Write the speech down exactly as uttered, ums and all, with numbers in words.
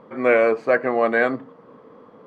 The second one in.